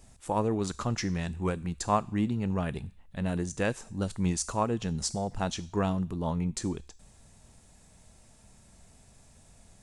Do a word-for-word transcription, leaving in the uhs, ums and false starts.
Father was a countryman who had me taught reading and writing, and at his death left me his cottage and the small patch of ground belonging to it.